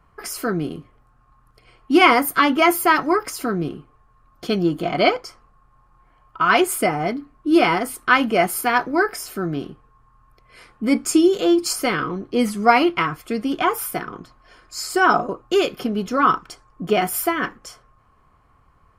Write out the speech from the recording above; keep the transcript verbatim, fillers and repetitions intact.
Works for me. Yes, I guess that works for me. Can you get it? I said, yes, I guess that works for me. The T H sound is right after the S sound, so it can be dropped. Guess that.